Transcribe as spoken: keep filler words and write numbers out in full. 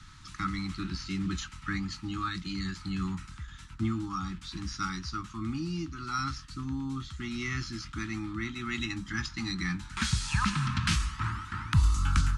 coming into the scene, which brings new ideas, new new vibes inside. So for me, the last two, three years is getting really, really interesting again.